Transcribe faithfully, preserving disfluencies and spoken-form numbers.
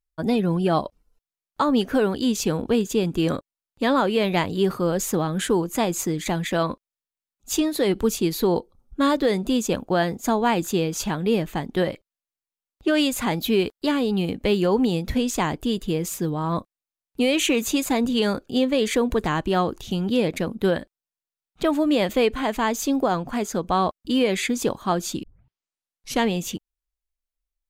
内容有：奥密克戎疫情未见顶，养老院染疫和死亡数再次上升；亲嘴不起诉，妈顿地检官遭外界强烈反对；又一惨剧，亚裔女被游民推下地铁死亡；纽约市七餐厅因卫生不达标停业整顿；政府免费派发新冠快测包，一月十九号起。下面请